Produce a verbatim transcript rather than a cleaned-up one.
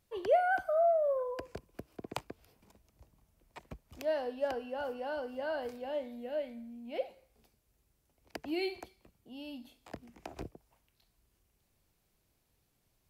Yo, yo, yo, yo, yo, yo, yo, yo. Yeet, yeet.